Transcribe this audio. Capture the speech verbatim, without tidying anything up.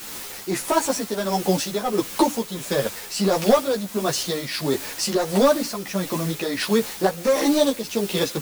Et face à cet événement considérable, que faut-il faire? Si la voie de la diplomatie a échoué, si la voie des sanctions économiques a échoué, la dernière question qui reste